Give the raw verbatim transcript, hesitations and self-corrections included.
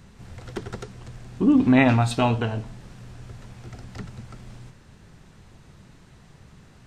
Ooh, man, my smell is bad.